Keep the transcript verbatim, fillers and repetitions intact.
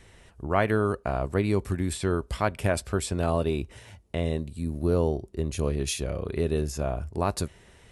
writer, uh, radio producer, podcast personality, and you will enjoy his show. It is uh, lots of